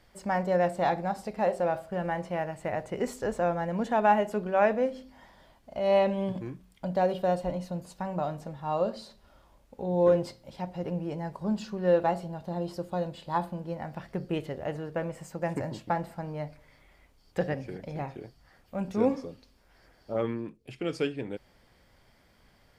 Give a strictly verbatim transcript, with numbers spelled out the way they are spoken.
Jetzt meint er, dass er Agnostiker ist, aber früher meinte er, dass er Atheist ist. Aber meine Mutter war halt so gläubig. Ähm, mhm. Und dadurch war das halt nicht so ein Zwang bei uns im Haus. Und ich habe halt irgendwie in der Grundschule, weiß ich noch, da habe ich so vor dem Schlafengehen einfach gebetet. Also bei mir ist das so ganz entspannt von mir drin. Okay, okay, ja. Okay. Und du? Ähm, ich bin tatsächlich in der